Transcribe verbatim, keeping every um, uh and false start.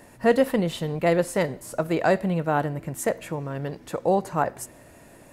Her definition gave a sense of the opening of art in the conceptual moment to all types